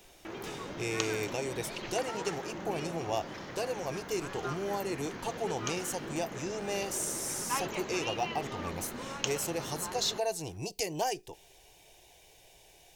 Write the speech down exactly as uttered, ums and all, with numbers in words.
えー、概要です。誰にでもいっぽんやにほんは誰もが見ていると思われる過去の名作や有名作映画があると思います。えー、それ恥ずかしがらずに見てないと